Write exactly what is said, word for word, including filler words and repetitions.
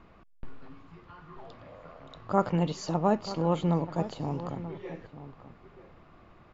как нарисовать сложного котенка